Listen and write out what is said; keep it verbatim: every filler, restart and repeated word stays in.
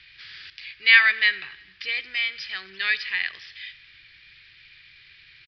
Now remember, dead men tell no tales.